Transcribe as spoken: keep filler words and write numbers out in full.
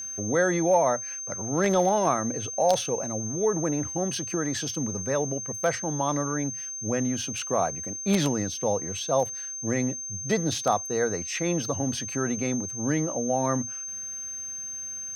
where you are, but Ring Alarm is also an award-winning home security system with available professional monitoring when you subscribe. You can easily install it yourself. Ring didn't stop there. They changed the home security game with Ring Alarm